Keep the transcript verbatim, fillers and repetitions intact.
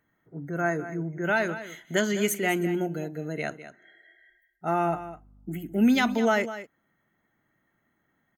убираю и убираю, даже если они многое говорят. А, у меня была